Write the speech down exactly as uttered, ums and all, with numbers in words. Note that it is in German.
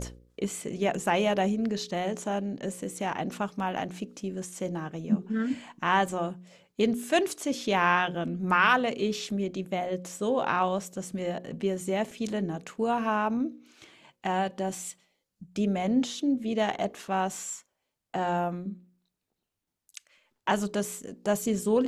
ist ja, sei ja dahingestellt, sondern es ist ja einfach mal ein fiktives Szenario. Mhm. Also in fünfzig Jahren male ich mir die Welt so aus, dass wir, wir sehr viele Natur haben, äh, dass die Menschen wieder etwas, ähm, also dass, dass sie so